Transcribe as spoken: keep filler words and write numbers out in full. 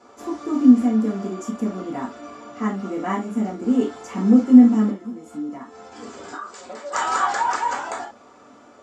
속도 빙산 경기를 지켜보느라 한국의 많은 사람들이 잠 못 드는 밤을 보냈습니다.